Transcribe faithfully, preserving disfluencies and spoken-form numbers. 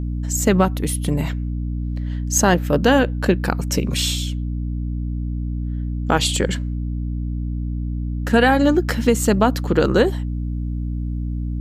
sebat üstüne. Sayfada kırk altıymış. Başlıyorum. Kararlılık ve sebat kuralı